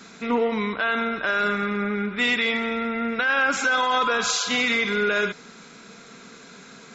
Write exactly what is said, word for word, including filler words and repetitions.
منهم أن أنذر الناس وبشر الذين